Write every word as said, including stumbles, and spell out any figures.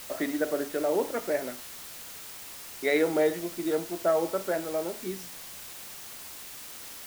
a ferida apareceu na outra perna. E aí o médico queria amputar a outra perna, ela não quis.